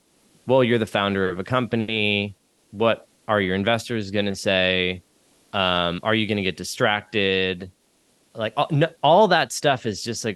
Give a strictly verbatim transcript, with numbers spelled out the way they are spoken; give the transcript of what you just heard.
well, you're the founder of a company. What are your investors going to say? Um, are you going to get distracted? Like all, no, all that stuff is just like